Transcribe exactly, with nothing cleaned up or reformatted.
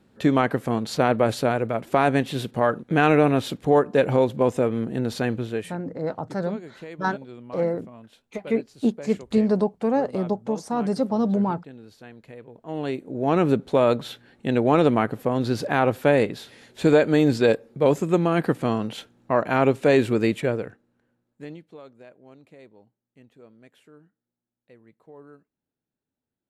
two microphones side by side, about five inches apart, mounted on a support that holds both of them in the same position. Ben e, atarım. Ben e, çünkü ilk gittiğimde doktora, e, doktor sadece bana bu mark. Only one of the plugs into one of the microphones is out of phase. So that means that both of the microphones are out of phase with each other. Then you plug that one cable into a mixer, a recorder,